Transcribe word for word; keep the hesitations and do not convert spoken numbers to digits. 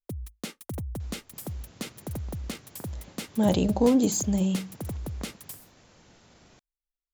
мари гу дисней